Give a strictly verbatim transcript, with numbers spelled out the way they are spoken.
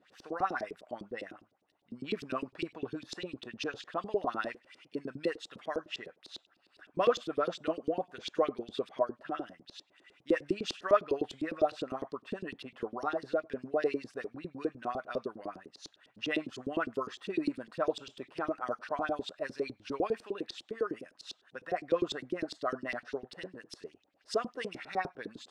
thrive on that. And you've known people who seem to just come alive in the midst of hardships. Most of us don't want the struggles of hard times. Yet these struggles give us an opportunity to rise up in ways that we would not otherwise. James one verse two even tells us to count our trials as a joyful experience, but that goes against our natural tendency. Something happens